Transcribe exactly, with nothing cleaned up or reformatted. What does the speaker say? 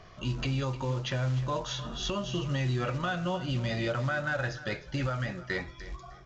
y Kyoko-chan Cox son sus medio hermano y medio hermana respectivamente.